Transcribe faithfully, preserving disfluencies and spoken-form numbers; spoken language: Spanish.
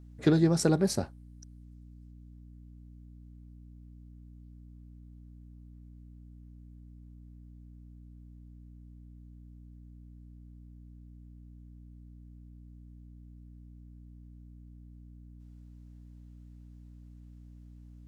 ¿Qué lo llevas a la mesa?